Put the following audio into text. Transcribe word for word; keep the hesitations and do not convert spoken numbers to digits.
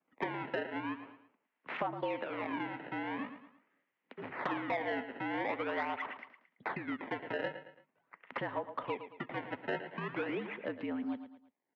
Followed over the last to help cope with the ways of dealing with